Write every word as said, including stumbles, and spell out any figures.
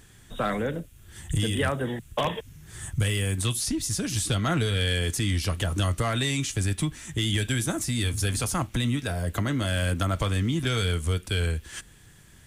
là. J'ai bien hâte de vous voir. Ben, nous autres aussi, c'est ça, justement, là, tu sais, je regardais un peu en ligne, je faisais tout. Et il y a deux ans, tu sais, vous avez sorti en plein milieu de la, quand même, euh, dans la pandémie, là, votre, euh,